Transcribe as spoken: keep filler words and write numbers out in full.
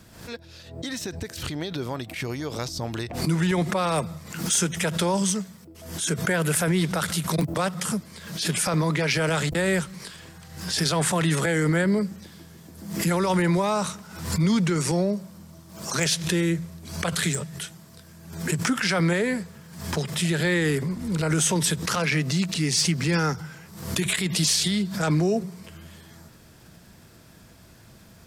Il s'est exprimé devant les curieux rassemblés. N'oublions pas ceux de quatorze, ce père de famille parti combattre, cette femme engagée à l'arrière, ces enfants livrés à eux-mêmes. Et en leur mémoire, nous devons rester patriotes. Mais plus que jamais, pour tirer la leçon de cette tragédie qui est si bien décrite ici, à mots,